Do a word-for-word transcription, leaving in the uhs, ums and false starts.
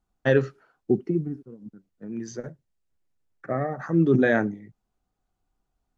عارف، وبتيجي بإذن ربنا، فاهمني ازاي؟ فالحمد لله يعني.